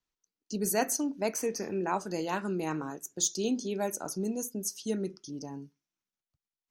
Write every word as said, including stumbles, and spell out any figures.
Die Besetzung wechselte im Laufe der Jahre mehrmals, bestehend jeweils aus mindestens vier Mitgliedern.